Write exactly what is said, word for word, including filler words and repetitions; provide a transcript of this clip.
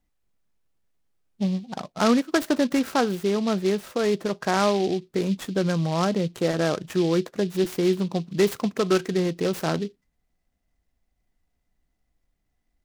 É, a a única coisa que eu tentei fazer uma vez foi trocar o o pente da memória, que era de oito para dezesseis, num com desse computador que derreteu, sabe.